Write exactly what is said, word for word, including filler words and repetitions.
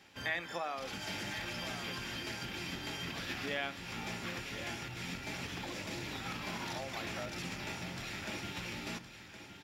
And clouds. Yeah. Yeah. Oh my god.